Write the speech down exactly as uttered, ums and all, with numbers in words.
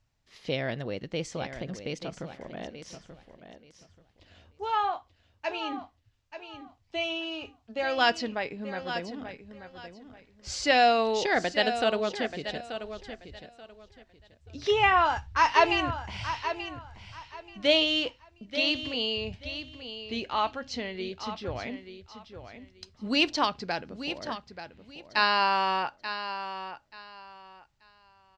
fair in the way that they select things based on performance. Well, I mean, I mean, they they're allowed to invite whomever they want. Invite whomever they want. So sure, but so, then it's not a world sure, championship. But then it's not a world championship. Yeah, I, I mean, I, I mean, I mean, they gave me gave me the opportunity to join. To join. We've talked about it before. We've talked about it before. Uh, uh, uh,